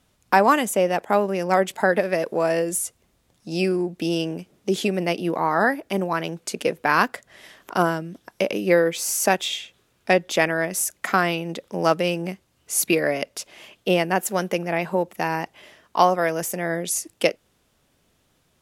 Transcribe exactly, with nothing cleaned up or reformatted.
I want to say that probably a large part of it was you being the human that you are and wanting to give back. Um, you're such a generous, kind, loving spirit. And that's one thing that I hope that all of our listeners get